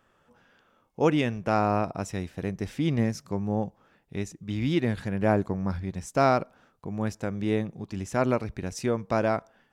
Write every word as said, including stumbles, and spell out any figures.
orientada hacia diferentes fines, como es vivir en general con más bienestar, como es también utilizar la respiración para